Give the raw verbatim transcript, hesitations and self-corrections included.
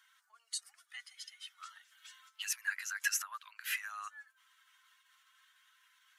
Und nun bitte ich dich mal. Jasmin hat gesagt, es dauert ungefähr